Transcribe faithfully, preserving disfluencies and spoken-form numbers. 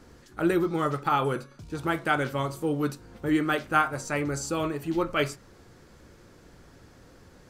a little bit more overpowered. Just make that advance forward. Maybe make that the same as Son if you want base.